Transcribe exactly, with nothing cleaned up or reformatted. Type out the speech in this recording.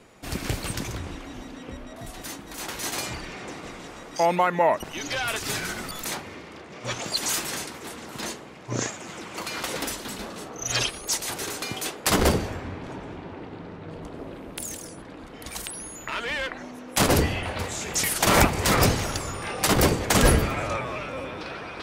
On my mark. You got it. I'm here.